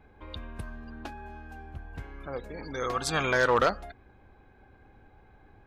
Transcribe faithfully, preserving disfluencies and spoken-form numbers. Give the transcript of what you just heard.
okay, இந்த original லேயரோட